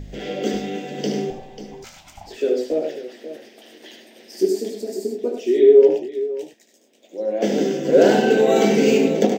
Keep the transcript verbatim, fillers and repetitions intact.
Show's fun. Super chill. Wherever.